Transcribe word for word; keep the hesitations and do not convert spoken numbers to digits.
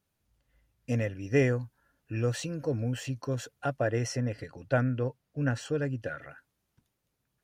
En el video, los cinco músicos aparecen ejecutando una sola guitarra.